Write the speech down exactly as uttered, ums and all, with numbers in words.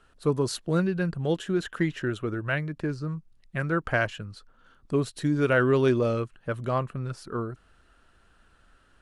So those splendid and tumultuous creatures with their magnetism and their passions, those two that I really loved, have gone from this earth.